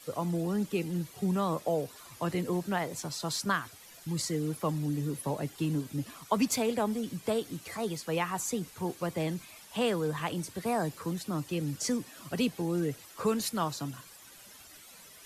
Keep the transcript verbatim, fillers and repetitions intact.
og moden gennem hundrede år, og den åbner altså så snart museet får mulighed for at genåbne. Og vi talte om det i dag i Kreds, hvor jeg har set på, hvordan havet har inspireret kunstnere gennem tid, og det er både kunstnere, som